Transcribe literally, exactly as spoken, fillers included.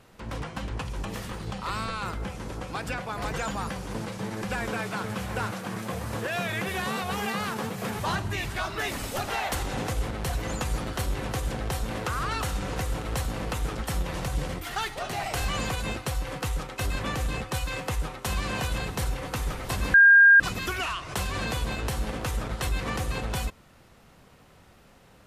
மச்சாப்பா மச்சாப்பா இதா இதா இதா இதா ஏய் ரெடிடா வாடா பாத்தி கம்மிங் ஓகே ஆ ஓகே